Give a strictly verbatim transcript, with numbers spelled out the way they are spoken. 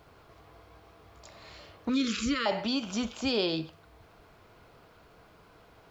нельзя бить детей